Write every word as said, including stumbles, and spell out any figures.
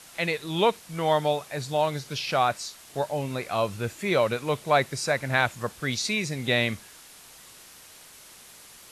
and it looked normal as long as the shots were only of the field. It looked like the second half of a preseason game.